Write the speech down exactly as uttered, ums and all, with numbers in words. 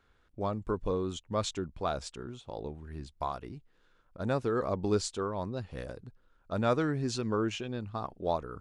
One proposed mustard plasters all over his body, another a blister on the head, another his immersion in hot water